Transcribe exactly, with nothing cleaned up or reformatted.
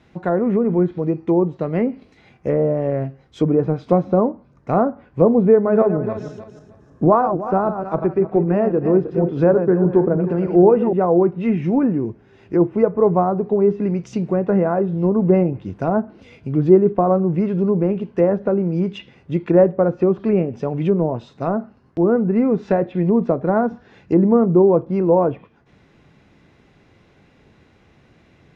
Carlos Júnior, vou responder todos também é, sobre essa situação, tá? Vamos ver mais algumas. O WhatsApp, app Comédia dois ponto zero, perguntou para mim também, hoje, dia oito de julho, eu fui aprovado com esse limite de cinquenta reais no Nubank, tá? Inclusive ele fala no vídeo do Nubank, testa limite de crédito para seus clientes, é um vídeo nosso, tá? O Andril, sete minutos atrás, ele mandou aqui, lógico,